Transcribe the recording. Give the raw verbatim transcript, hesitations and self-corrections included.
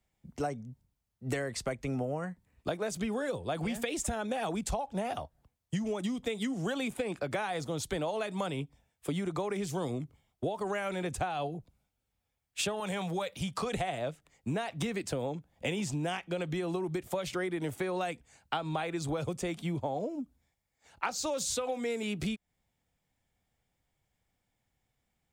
like they're expecting more. Like, let's be real. Like, yeah. we FaceTime now. We talk now. You want you think you really think a guy is going to spend all that money for you to go to his room, walk around in a towel, showing him what he could have, not give it to him, and he's not going to be a little bit frustrated and feel like I might as well take you home? I saw so many people.